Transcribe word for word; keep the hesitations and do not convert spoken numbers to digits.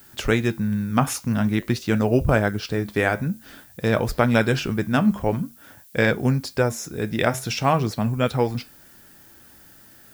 tradeten Masken angeblich, die in Europa hergestellt werden, äh, aus Bangladesch und Vietnam kommen äh, und dass äh, die erste Charge, es waren hunderttausend